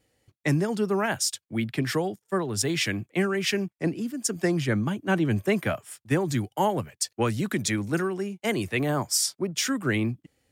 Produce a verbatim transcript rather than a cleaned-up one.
And they'll do the rest. Weed control, fertilization, aeration, and even some things you might not even think of. They'll do all of it, while you can do literally anything else. With TruGreen,